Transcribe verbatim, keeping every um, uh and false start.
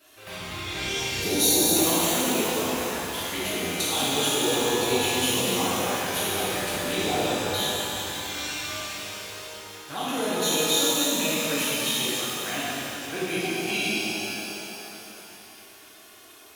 This is the Alternative Broadcast, featuring timeless rehabilitations from chiropractors with Doctor Tony Valdez. Doctor Evans said something many Christians take for granted. Could it be